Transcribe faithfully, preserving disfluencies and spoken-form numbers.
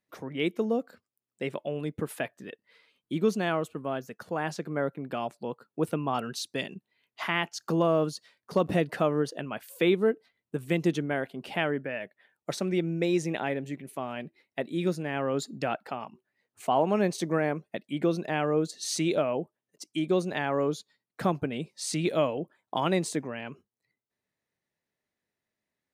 create the look, they've only perfected it. Eagles and Arrows provides the classic American golf look with a modern spin. Hats, gloves, club head covers, and my favorite, the vintage American carry bag, are some of the amazing items you can find at eagles and arrows dot com. Follow them on Instagram at Eagles and Arrows C O. It's Eagles and Arrows Company, C O, on Instagram.